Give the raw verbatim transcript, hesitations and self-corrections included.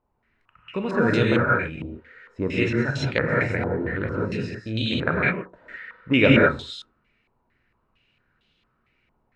¿Cómo se vería para ti si empiezas a checar las relaciones y, y díganos?